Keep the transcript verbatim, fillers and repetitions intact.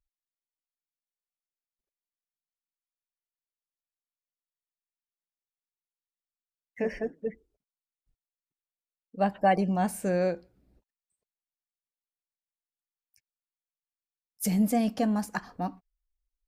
ふふふ。わかります。全然いけます。あ、ま、